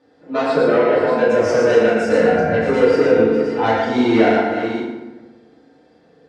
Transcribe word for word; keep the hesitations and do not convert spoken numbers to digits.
Nacional de Alfabetização da Idade Certa. É que você aqui, aqui.